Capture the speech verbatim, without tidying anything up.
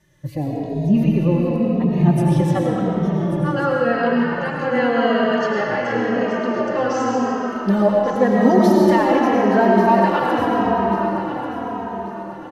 Zo, lieve Yvonne, een herzliches Hallo. Hallo, uh, dank je wel uh, dat je bent uitgenodigd op de podcast. Nou, het werd de hoogste tijd, we zijn bijna achter.